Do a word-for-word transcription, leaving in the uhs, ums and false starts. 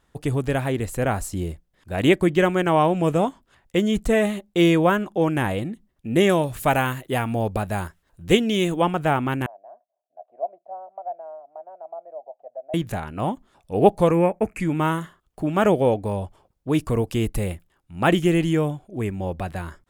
ukihũthĩra Haile Selassie. Ngari ĩkũingĩra mwena wa ũmotho inyite A one oh nine nĩyo bara ya Mombatha. Thĩinĩ wa mathaa manana na kilomita magana manana ma mĩrongo kenda na ithano ũgũkorwo ũkiuma kuma rũgongo wĩikũrũkĩte. Marigĩrĩrio wĩ Mombatha.